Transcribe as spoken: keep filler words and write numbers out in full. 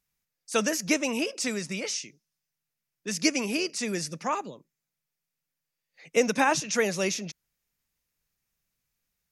So this giving heed to is the issue. This giving heed to is the problem. In the Passion Translation,